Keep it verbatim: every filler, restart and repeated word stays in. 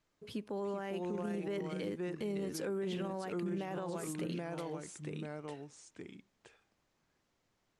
people, people like leave it, like, it, it in its original, in its like original, metal like, state. Metal, like, metal state.